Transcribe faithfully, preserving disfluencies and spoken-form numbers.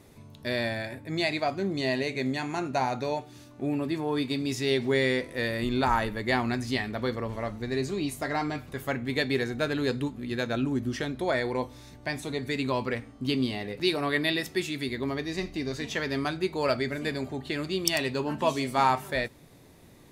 eh, mi è arrivato il miele che mi ha mandato uno di voi che mi segue eh, in live, che ha un'azienda, poi ve lo farò vedere su Instagram per farvi capire. Se date lui a gli date a lui duecento euro, penso che vi ricopre di miele. Dicono che nelle specifiche, come avete sentito, se ci avete mal di gola vi prendete un cucchiaino di miele, dopo un po' vi va a fetta.